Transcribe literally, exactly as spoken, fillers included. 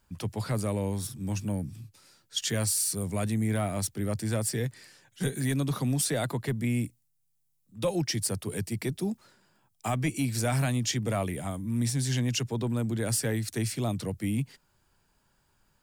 to pochádzalo možno z čias Vladimíra a z privatizácie, že jednoducho musia ako keby doučiť sa tú etiketu, aby ich v zahraničí brali. A myslím si, že niečo podobné bude asi aj v tej filantropii.